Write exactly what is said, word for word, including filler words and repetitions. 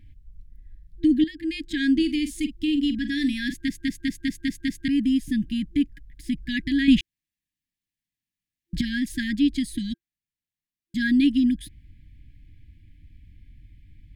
तुगलक ने चांदी दे सिक्कें गी बधाने आस्तै दी संकेतिक सिक्का ढलाई जालसाजी च सौ जाने गी नुकसान